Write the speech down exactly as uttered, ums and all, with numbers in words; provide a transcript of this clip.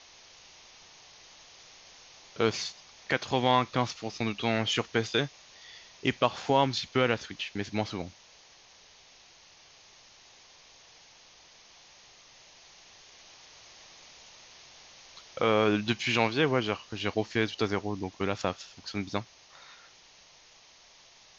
euh, quatre-vingt-quinze pour cent du temps sur P C et parfois un petit peu à la Switch, mais c'est moins souvent. Euh, depuis janvier, ouais, j'ai j'ai refait tout à zéro, donc euh, là ça fonctionne bien.